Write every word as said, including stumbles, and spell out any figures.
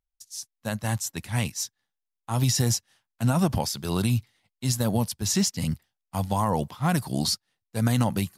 that that's the case. Avi says another possibility is that what's persisting are viral particles that may not be